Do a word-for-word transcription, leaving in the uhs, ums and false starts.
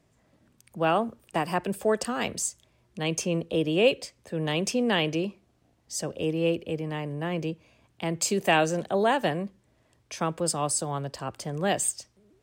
Well, that happened four times, nineteen eighty-eight through nineteen ninety, so eighty-eight, eighty-nine, and ninety, and two thousand eleven, Trump was also on the top ten list.